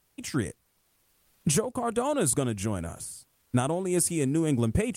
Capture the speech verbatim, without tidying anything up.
Patriot. Joe Cardona is going to join us. Not only is he a New England Patriot,